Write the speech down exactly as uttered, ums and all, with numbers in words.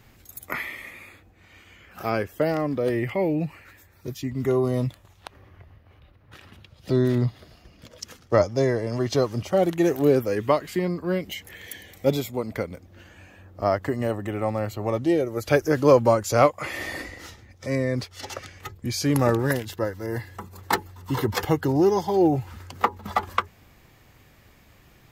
I found a hole that you can go in through right there and reach up and try to get it with a boxing wrench. That just wasn't cutting it. Uh, I couldn't ever get it on there. So what I did was take the glove box out, and you see my wrench back there. You could poke a little hole